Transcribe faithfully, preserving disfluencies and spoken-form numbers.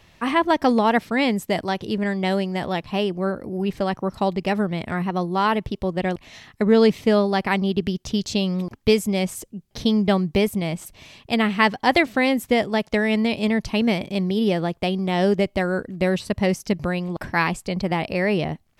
I have like a lot of friends that like even are knowing that like, hey, we're, we feel like we're called to government. Or I have a lot of people that are, I really feel like I need to be teaching business, kingdom business. And I have other friends that like they're in the entertainment and media. Like they know that they're, they're supposed to bring Christ into that area.